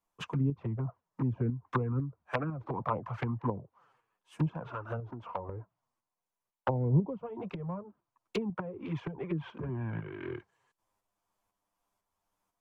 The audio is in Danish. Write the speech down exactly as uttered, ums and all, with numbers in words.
skulle lige have tjekket min søn, Brennan. Han er en stor dreng på femten år. Synes altså, han havde sådan en trøje. Og hun går så ind i gemmeren, ind bag i Sønnekes øh,